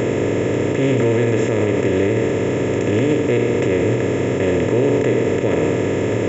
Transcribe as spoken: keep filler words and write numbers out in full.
P. Govindasamy Pillai, Lee Ek Tieng, and Goh Teck Phuan.